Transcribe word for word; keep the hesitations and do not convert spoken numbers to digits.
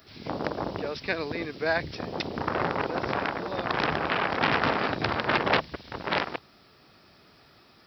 Gal's kind of leaning back to